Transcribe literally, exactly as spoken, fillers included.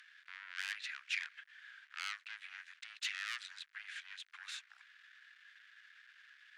Right, old chap. I'll give you the details as briefly as possible.